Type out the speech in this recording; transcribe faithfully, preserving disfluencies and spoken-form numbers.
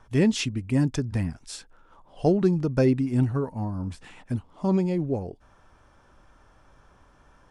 Then she began to dance, holding the baby in her arms and humming a waltz.